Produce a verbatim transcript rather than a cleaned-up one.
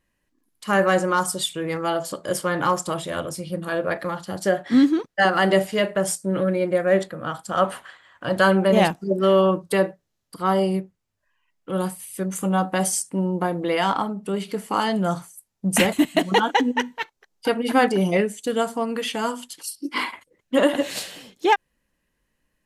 teilweise Masterstudien, weil es, es war ein Austauschjahr, das ich in Heidelberg gemacht hatte, Mhm. ähm, an der viertbesten Uni in der Welt gemacht habe. Und dann bin ich Ja. so der drei oder fünfhundert besten beim Lehramt durchgefallen nach sechs Monaten. Ich habe nicht mal die Hälfte davon geschafft. Ja,